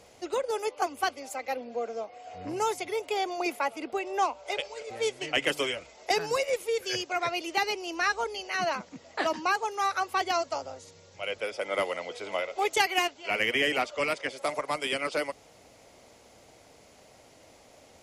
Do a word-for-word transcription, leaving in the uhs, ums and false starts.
El gordo no es tan fácil sacar un gordo. No, se creen que es muy fácil. Pues no, es muy difícil. Hay que estudiar. Es muy difícil y probabilidades ni magos ni nada. Los magos no han fallado todos. María Teresa, enhorabuena, muchísimas gracias. Muchas gracias. La alegría y las colas que se están formando, ya no sabemos...